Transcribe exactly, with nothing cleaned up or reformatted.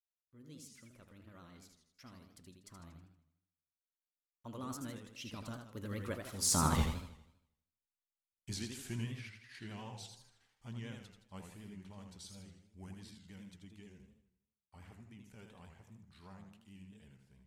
released from covering her eyes, tried to beat time. On the last note, she got up with a regretful sigh. Is it finished? She asked. And yet, I feel inclined to say, when is it going to begin? I haven't been fed, I haven't drank in anything.